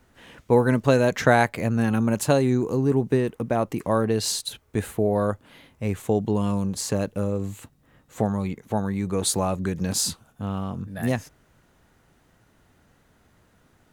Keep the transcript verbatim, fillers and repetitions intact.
But we're going to play that track, and then I'm going to tell you a little bit about the artist before a full-blown set of former former Yugoslav goodness. Um, nice. Yeah.